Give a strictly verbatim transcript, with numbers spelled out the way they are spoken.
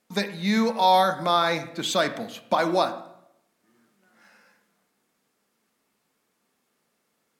that you are my disciples. By what?